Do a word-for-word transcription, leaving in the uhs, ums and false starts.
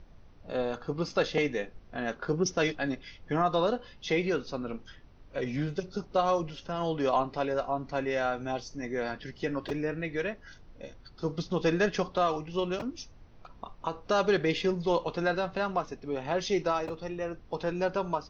e, Kıbrıs'ta şeydi. Yani Kıbrıs'ta hani Yunan adaları şey diyordu sanırım. e, yüzde kırk daha ucuz falan oluyor Antalya'da Antalya, Mersin'e göre. Yani Türkiye'nin otellerine göre e, Kıbrıs'ın otelleri çok daha ucuz oluyormuş. Hatta böyle beş yıldızlı otellerden falan bahsetti. Böyle her şey dahil oteller otellerden bahsetti.